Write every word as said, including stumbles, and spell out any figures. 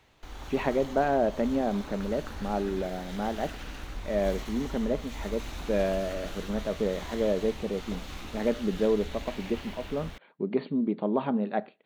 في حاجات بقى تانية مكملات مع ال- مع الاكل. آه، بس دي مكملات مش حاجات آه، هرمونات او كده، حاجه زي الكرياتين. دي حاجات بتزود الطاقه في الجسم اصلا، والجسم بيطلعها من الاكل.